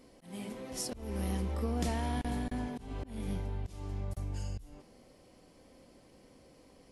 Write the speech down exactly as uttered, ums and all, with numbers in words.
Solo e ancora